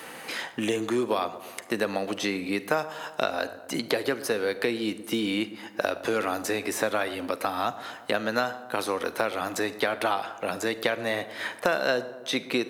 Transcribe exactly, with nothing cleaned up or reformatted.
Linguba the Mabuji Gita, Gagabseva Kayi di Per Ranze Gisara Yimbata, Yamena, Kazoreta, Ranze Gada, Ranze Garne, Ta Chiki